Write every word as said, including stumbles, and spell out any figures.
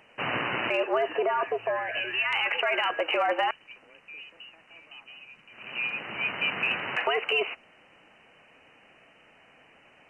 Whiskey Delta for India, X-ray Delta Q R Z. Whiskey